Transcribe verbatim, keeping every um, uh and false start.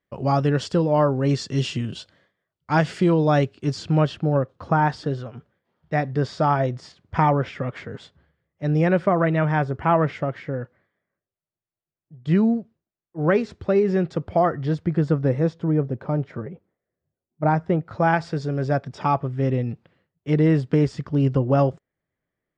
while there still are race issues, I feel like it's much more classism that decides power structures. And the N F L right now has a power structure. Do race plays into part just because of the history of the country. But I think classism is at the top of it, and it is basically the wealth